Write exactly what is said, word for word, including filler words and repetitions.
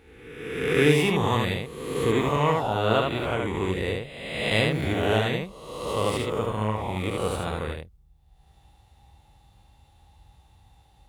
ঋষি মোহনে ছবিখনৰ সংলাপ লিখাৰ বিপৰীতে এম ভিভাৰানে চলচ্চিত্ৰখনৰ সংগীত ৰচনা কৰে।